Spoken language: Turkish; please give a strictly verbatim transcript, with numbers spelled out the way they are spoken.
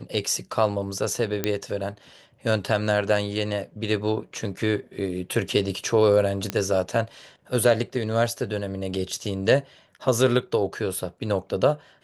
eksik kalmamıza sebebiyet veren yöntemlerden yine biri bu. Çünkü e, Türkiye'deki çoğu öğrenci de zaten özellikle üniversite dönemine geçtiğinde hazırlıkta okuyorsa bir noktada